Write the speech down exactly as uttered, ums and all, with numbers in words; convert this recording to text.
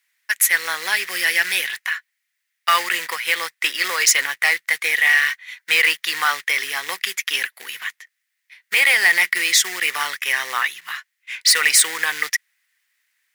Katsellaan laivoja ja merta. Aurinko helotti iloisena täyttä terää, meri kimalteli ja lokit kirkuivat. Merellä näkyi suuri valkea laiva. Se oli suunnannut